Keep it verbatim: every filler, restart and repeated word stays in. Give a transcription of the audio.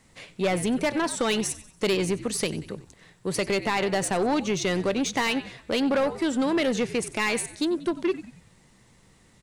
e as internações, treze por cento. O secretário da Saúde, Jean Gorenstein, lembrou que os números de fiscais quintuplicam